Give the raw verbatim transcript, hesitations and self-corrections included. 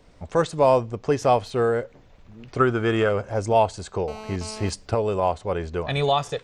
Well, first of all, the police officer through the video has lost his cool. He's he's totally lost what he's doing. And he lost it